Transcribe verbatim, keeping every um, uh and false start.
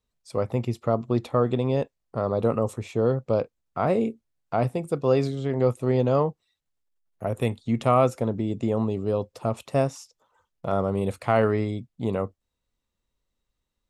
So I think he's probably targeting it. Um, I don't know for sure, but I I think the Blazers are going to go three and oh. I think Utah is going to be the only real tough test. Um, I mean, if Kyrie, you know,